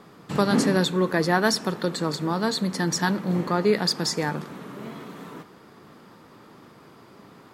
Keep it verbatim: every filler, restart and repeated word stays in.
Poden ser desbloquejades per tots els modes mitjançant un codi especial.